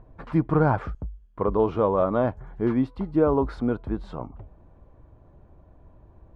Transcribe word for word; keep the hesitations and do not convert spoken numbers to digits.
«Ты прав», — продолжала она вести диалог с мертвецом.